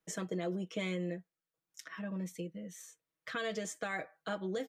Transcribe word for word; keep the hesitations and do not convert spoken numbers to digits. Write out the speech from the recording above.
something that we can, how do I want to say this? Kind of just start uplifting